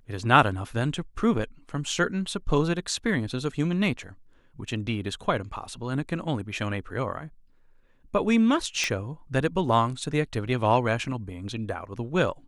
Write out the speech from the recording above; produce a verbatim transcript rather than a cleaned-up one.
It is not enough, then, to prove it from certain supposed experiences of human nature, which indeed is quite impossible, and it can only be shown a priori. But we must show that it belongs to the activity of all rational beings endowed with a will.